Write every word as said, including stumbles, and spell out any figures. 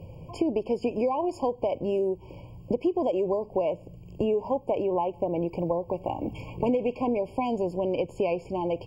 too, because you, you always hope that you, the people that you work with, you hope that you like them and you can work with them. When they become your friends is when it's the icing on the cake.